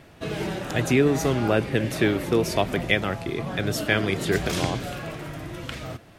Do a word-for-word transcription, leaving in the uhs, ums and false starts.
Idealism led him to philosophic anarchy, and his family threw him off.